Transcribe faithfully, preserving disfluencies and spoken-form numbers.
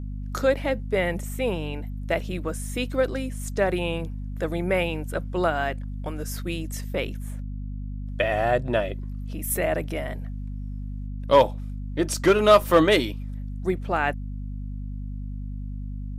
could have been seen that he was secretly studying the remains of blood on the Swede's face. "Bad night," he said again. "Oh, it's good enough for me," replied